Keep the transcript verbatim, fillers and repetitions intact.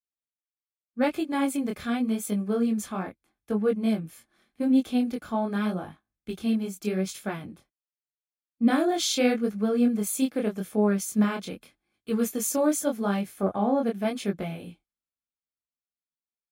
Recognizing the kindness in William's heart, the wood nymph, whom he came to call Nyla, became his dearest friend. Nyla shared with William the secret of the forest's magic. It was the source of life for all of Adventure Bay.